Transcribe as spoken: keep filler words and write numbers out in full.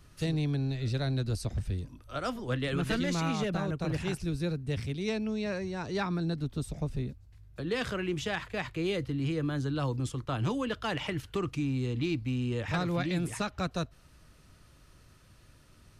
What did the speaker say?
ثاني من اجراء الندوه الصحفيه رفض ما فماش اجابه على كل ترخيص لوزاره الداخليه انه يعمل ندوته صحفيه. الاخر اللي مشى حكى حكايات اللي هي ما انزل له بن سلطان، هو اللي قال حلف تركي ليبي، قال وان سقطت